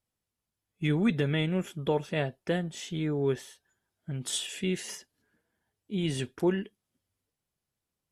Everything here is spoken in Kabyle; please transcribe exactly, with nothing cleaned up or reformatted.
Yewwi-d amaynut ddurt iɛeddan s yiwet n tseffift i izewwel.